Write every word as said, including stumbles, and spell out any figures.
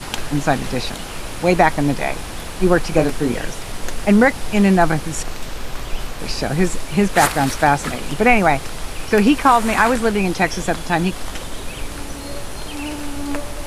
inside Edition, way back in the day. We worked together for years. And Rick, in and of his show, his, his background's fascinating. But anyway, so he called me. I was living in Texas at the time. He